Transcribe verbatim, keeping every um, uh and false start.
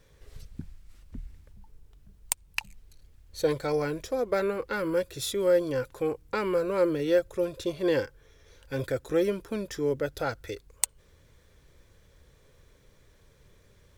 Sanka wanto aba no ama kisiwa nyako ama no ameye krontihene a anka kroyi mpuntuo beto ape.